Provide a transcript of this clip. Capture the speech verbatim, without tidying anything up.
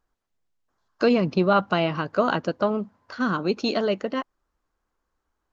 ก็อย่างที่ว่าไปอะค่ะก็อาจจะต้องหาวิธีอะไรก็ได้